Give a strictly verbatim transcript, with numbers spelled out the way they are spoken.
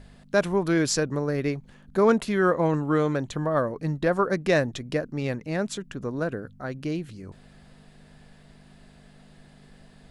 "That will do," said Milady. "Go into your own room, and tomorrow endeavor again to get me an answer to the letter I gave you."